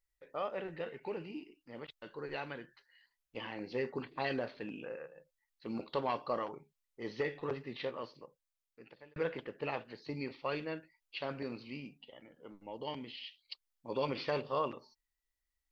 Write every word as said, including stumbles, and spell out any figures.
اه الرجال الكوره دي يا باشا، الكوره دي عملت يعني زي يكون حاله في ال- في المجتمع الكروي. ازاي الكوره دي تتشال اصلا؟ انت خلي بالك، انت بتلعب في السيمي فاينال تشامبيونز ليج، يعني الموضوع مش موضوع مش سهل خالص.